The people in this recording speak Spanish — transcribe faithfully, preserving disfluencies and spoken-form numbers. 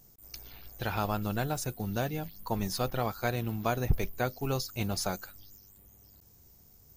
Tras abandonar la secundaria, comenzó a trabajar en un bar de espectáculos en Osaka.